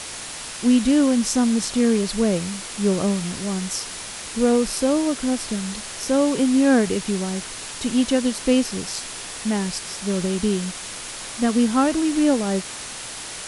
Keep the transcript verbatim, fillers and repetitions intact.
We do, in some mysterious way, you'll own at once, grow so accustomed, so inured, if you like, to each other's faces, masks though they be, that we hardly realize